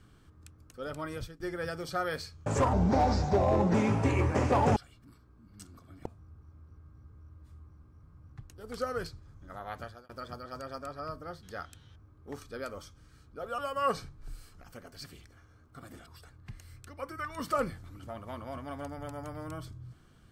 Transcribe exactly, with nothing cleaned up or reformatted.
Tú eres mono y yo soy tigre, ya tú sabes. Somos Bonnie y Tigre. Ya tú sabes. Venga, va, va, atrás, atrás, atrás, atrás, atrás, atrás, ya. Uf, ya había dos. Ya había dos. Acércate, Sefi. Como a ti te gustan. Como a ti te gustan. Vámonos, vámonos, vámonos, vámonos, vámonos, vámonos, vámonos.